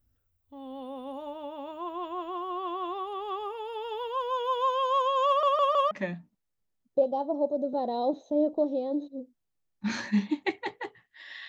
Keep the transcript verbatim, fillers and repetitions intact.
Pegava a roupa do varal, saía correndo.